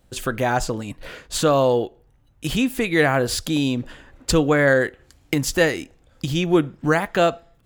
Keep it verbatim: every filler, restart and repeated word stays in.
for gasoline. So he figured out a scheme to where instead he would rack up